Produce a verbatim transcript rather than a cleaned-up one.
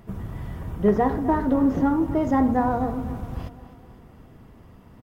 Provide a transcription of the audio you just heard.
De Zarbardon Sant es al nord.